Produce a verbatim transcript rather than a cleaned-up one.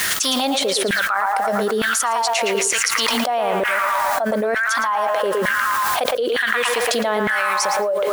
fifteen inches from the bark of a medium-sized tree six feet in diameter on the North Tenaya pavement had eight hundred fifty-nine layers of wood.